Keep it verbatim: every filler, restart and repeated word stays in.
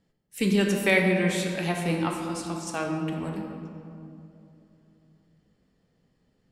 Vind je dat de verhuurdersheffing afgeschaft zou moeten worden?